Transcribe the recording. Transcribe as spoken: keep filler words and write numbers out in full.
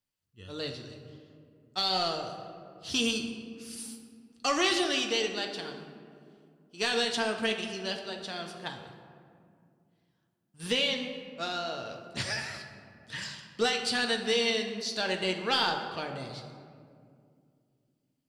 Yeah. Allegedly. Uh, he f- originally he dated Blac Chyna. He got Blac Chyna pregnant. He left Blac Chyna for Kylie. Then, uh, Blac Chyna then started dating Rob Kardashian.